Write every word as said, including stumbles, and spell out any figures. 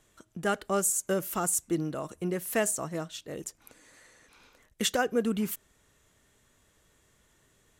das als äh, Fassbinder in der Fässer herstellt. Ich stelle mir du die